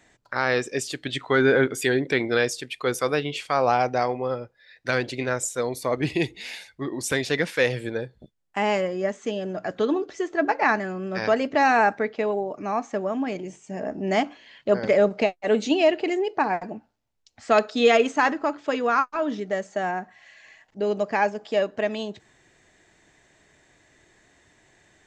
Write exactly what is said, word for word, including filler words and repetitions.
Ah, esse, esse tipo de coisa, eu- assim, eu entendo, né? Esse tipo de coisa, só da gente falar, dá uma, dá uma indignação, sobe, o, o sangue chega, ferve, né? É, e assim, no- todo mundo precisa trabalhar, né? Eu não tô É, ali pra. Porque eu. Nossa, eu amo eles, eh, né? Eu, é. pre- eu quero o dinheiro que eles me pagam. Só que aí, sabe qual que foi o auge dessa. Do, no caso, que eu, pra mim,